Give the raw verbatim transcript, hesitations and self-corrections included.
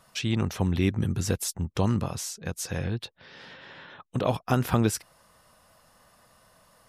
schien und vom Leben im besetzten Donbass erzählt. Und auch Anfang des